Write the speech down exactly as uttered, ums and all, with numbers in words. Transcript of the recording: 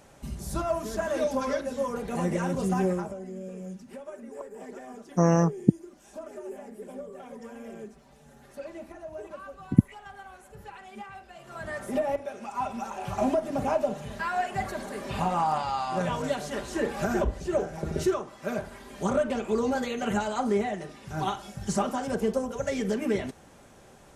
ummadii ma ka hadal aa iga jabtay ha yaa shir shir shiro shiro warragal culumada ee dharkaaga adli heelan sababta adiga teeto gabadha iyo dabiiba